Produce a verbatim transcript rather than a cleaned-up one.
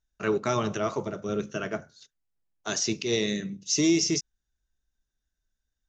rebuscada con el trabajo para poder estar acá. Así que sí, sí,